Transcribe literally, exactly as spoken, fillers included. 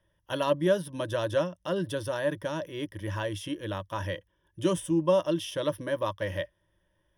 الأبيض مجاجہ الجزائر کا ایک رہائشی علاقہ ہے جو صوبہ الشلف میں واقع ہے۔